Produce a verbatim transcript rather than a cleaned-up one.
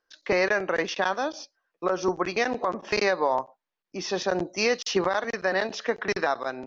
que eren reixades, les obrien quan feia bo, i se sentia xivarri de nens que cridaven.